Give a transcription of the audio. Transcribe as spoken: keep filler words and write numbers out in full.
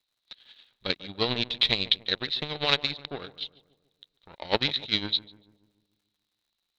But you will need to change every single one of these ports for all these queues